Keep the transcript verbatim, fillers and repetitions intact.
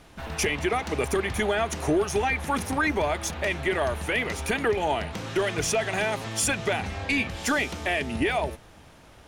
Change it up with a thirty-two ounce Coors Light for three bucks and get our famous Tenderloin. During the second half, sit back, eat, drink, and yell.